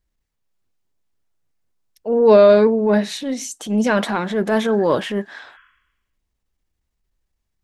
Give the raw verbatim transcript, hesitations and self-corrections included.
我我是挺想尝试，但是我是